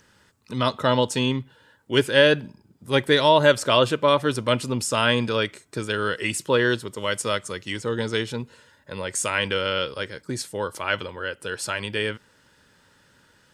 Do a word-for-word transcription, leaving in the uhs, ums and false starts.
Mount Carmel team with Ed. Like, they all have scholarship offers. A bunch of them signed, like, because they were ace players with the White Sox, like, youth organization, and, like, signed, a, like, at least four or five of them were at their signing day.